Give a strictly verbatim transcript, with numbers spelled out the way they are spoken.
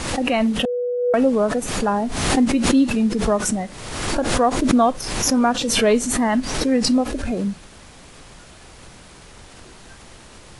Again the royal workers fly and beat deeply into Brok's neck, but Brok did not so much as raise his hand to rid him of the pain.